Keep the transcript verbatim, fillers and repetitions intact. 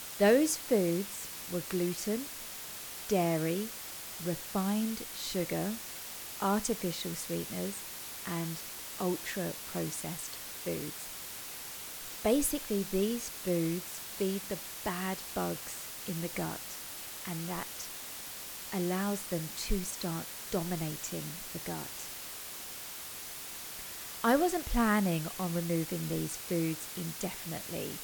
Those foods were gluten, dairy, refined sugar, artificial sweeteners, and ultra-processed foods. Basically, these foods feed the bad bugs in the gut, and that allows them to start dominating the gut. I wasn't planning on removing these foods indefinitely.